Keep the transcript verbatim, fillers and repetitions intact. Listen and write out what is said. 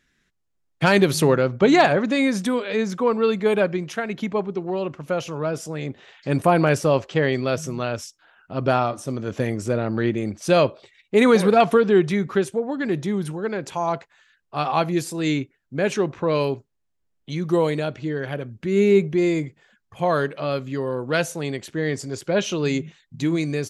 Kind of, sort of, but yeah, everything is doing is going really good. I've been trying to keep up with the world of professional wrestling and find myself caring less and less about some of the things that I'm reading. So anyways, without further ado, Chris, what we're going to do is we're going to talk, uh, obviously Metro Pro, you growing up here had a big, big part of your wrestling experience, and especially doing this